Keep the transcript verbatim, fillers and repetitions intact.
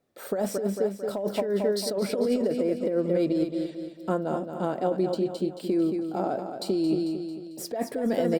oppressive culture socially, that they, they're maybe on the uh, L G B T Q uh, T spectrum, and they